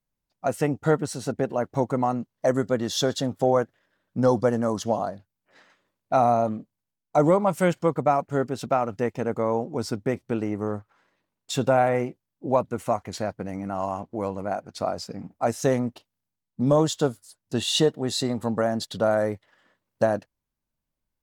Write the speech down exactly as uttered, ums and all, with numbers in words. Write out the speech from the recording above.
I think purpose is a bit like Pokemon. Everybody's searching for it. Nobody knows why. Um, I wrote my first book about purpose about a decade ago, was a big believer. Today, what the fuck is happening in our world of advertising? I think most of the shit we're seeing from brands today that